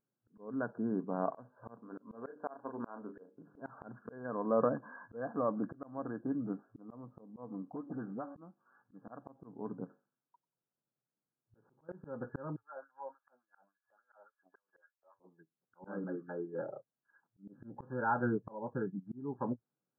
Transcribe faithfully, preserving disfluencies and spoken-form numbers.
بقول لك ايه بقى، اسهر من ما بقتش عارف اكل من عنده تاني حرفيا والله، رايح رايح له قبل كده مرتين، بس بسم الله ما شاء الله من كتر الزحمه مش عارف اطلب اوردر. بس كويس، بس يا رب بقى ان هو مثلا يعني مش هيعمل على نفس الجوده، يعني فاهم قصدي؟ إن هو ما ما ي- مش من كتر عدد الطلبات اللي بتجيله، فممكن